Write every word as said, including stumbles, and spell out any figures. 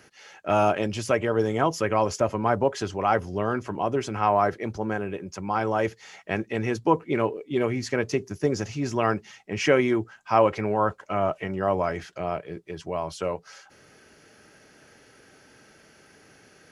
Uh, and just like everything else, like all the stuff in my books is what I've learned from others and how I've implemented it into my life. And in his book, you know, you know, he's going to take the things that he's learned and show you how it can work uh, in your life uh, as well. So